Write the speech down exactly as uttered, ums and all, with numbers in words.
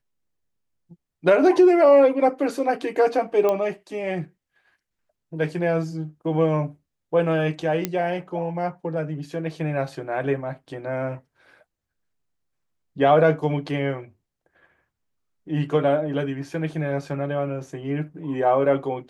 La verdad es que debe haber algunas personas que cachan, pero no es que la generación como, bueno, es que ahí ya es como más por las divisiones generacionales, más que nada. Y ahora como que, y con la- y las divisiones generacionales van a seguir, y ahora como